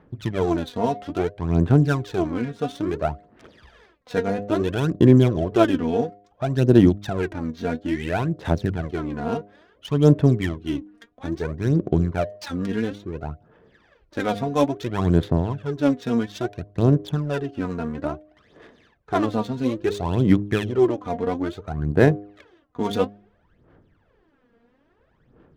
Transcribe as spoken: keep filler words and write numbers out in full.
복지병원에서 두 달 동안 현장 체험을 했었습니다. 제가 했던 일은 일명 오다리로 환자들의 욕창을 방지하기 위한 자세 변경이나 소변통 비우기, 관장 등 온갖 잡일을 했습니다. 제가 성과복지병원에서 현장 체험을 시작했던 첫날이 기억납니다. 간호사 선생님께서 육백일 호로 가보라고 해서 갔는데 그곳에